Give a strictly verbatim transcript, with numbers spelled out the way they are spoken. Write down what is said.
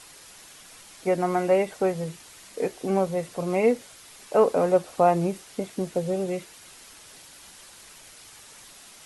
Eu não mandei as coisas eh, uma vez por mês. Oh, olha, por falar nisso, tens que me fazer o visto.